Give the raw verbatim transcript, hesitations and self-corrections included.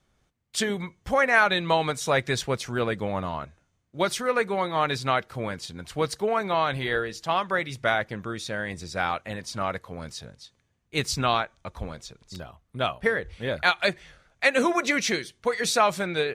to point out in moments like this what's really going on. What's really going on is not coincidence. What's going on here is Tom Brady's back and Bruce Arians is out, and it's not a coincidence. It's not a coincidence. No. No. Period. Yeah. Uh, and who would you choose? Put yourself in the